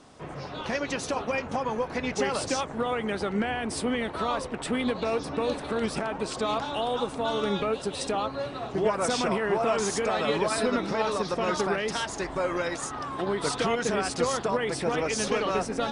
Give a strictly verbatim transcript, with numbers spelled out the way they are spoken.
Cambridge have stopped Wayne Pommen. What can you tell We've us? Stopped rowing. There's a man swimming across between the boats. Both crews had to stop. All the following boats have stopped. We've what got someone shot. here who what thought it was a good idea right to swim across in front of the race. Fantastic boat race. And we've the stopped a historic race right in the middle. This is